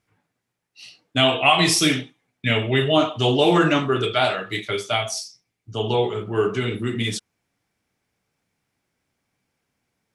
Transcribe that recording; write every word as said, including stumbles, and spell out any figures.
Now, obviously, you know, we want the lower number, the better, because that's the lower, we're doing root means